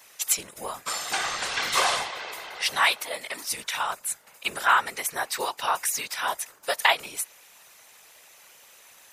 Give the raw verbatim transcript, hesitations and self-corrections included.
zehn Uhr. Schneiteln im Südharz. Im Rahmen des Naturparks Südharz wird eine